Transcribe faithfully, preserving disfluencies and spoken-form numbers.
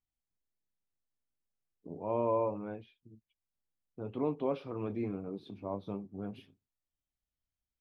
اه ماشي. هي تورونتو أشهر مدينة بس مش عاصمة، ماشي.